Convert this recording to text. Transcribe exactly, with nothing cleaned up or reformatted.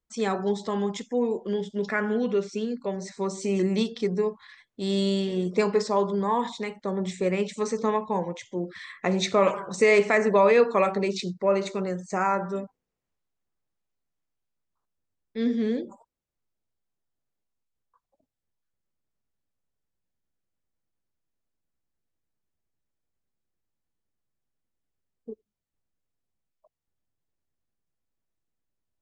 Sim, alguns tomam tipo no, no canudo, assim, como se fosse líquido. E tem o pessoal do norte, né, que toma diferente. Você toma como? Tipo, a gente coloca, você faz igual eu, coloca leite em pó, leite condensado. Uhum.